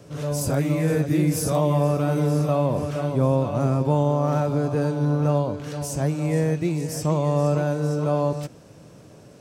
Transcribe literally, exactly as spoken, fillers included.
سيدي صار الله يا أبا عبد الله، سيدي صار الله.